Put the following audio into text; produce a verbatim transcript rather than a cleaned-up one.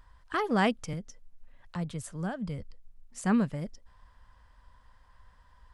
I liked it. I just loved it. Some of it.